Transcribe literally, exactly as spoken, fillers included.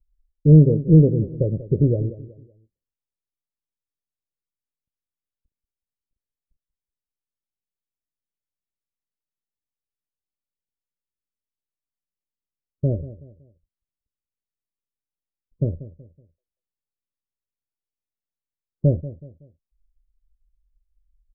インド、インドでも使います、シリアに。はい。はい。はい。